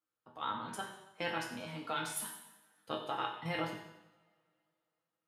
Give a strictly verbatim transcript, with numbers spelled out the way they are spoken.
tapaamansa herrasmiehen kanssa. Tota, herras